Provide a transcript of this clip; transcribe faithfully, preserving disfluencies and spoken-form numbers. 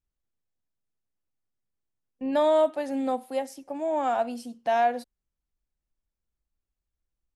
No, pues no fui así como a visitar.